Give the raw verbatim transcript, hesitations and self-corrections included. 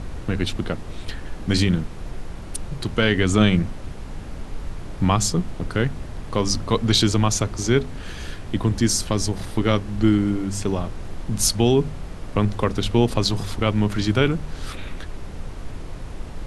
Como é que eu te explicar? Imagina, tu pegas em massa, ok? Deixas a massa a cozer e quando isso fazes um refogado de, sei lá, de cebola. Pronto, cortas a cebola, fazes um refogado numa frigideira.